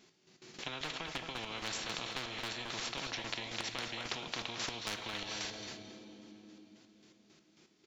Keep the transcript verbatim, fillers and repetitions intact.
Another five people were arrested after refusing to stop drinking despite being told to do so by police.